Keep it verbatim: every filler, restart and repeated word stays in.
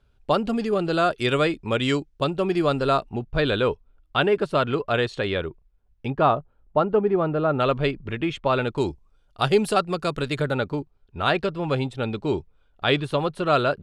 పంతొమ్మిది వందల ఇరవై మరియు పంతొమ్మిది వందల ముప్పైలలో అనేకసార్లు అరెస్ట్ అయ్యారు, ఇంకా పంతొమ్మిది వందల నలభై బ్రిటిష్ పాలనకు, అహింసాత్మక ప్రతిఘటనకు నాయకత్వం వహించినందుకు ఐదు సంవత్సరాల